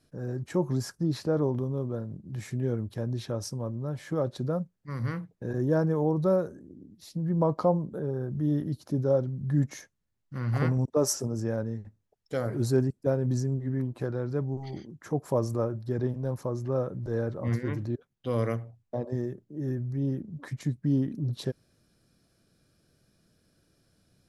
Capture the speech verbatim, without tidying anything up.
e, çok riskli işler olduğunu ben düşünüyorum kendi şahsım adına. Şu açıdan Hı hı. e, yani orada şimdi bir makam, e, bir iktidar, güç Hı hı. konumundasınız yani. Evet. Özellikle hani bizim gibi ülkelerde bu çok fazla, gereğinden fazla değer Hı hı. atfediliyor. Doğru. Yani e, bir küçük bir ilçe